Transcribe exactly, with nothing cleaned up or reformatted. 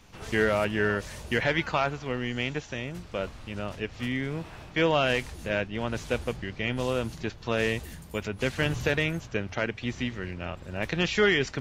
Your uh, your your heavy classes will remain the same, but you know, if you feel like that you want to step up your game a little and just play with a different settings, then try the P C version out. And I can assure you, it's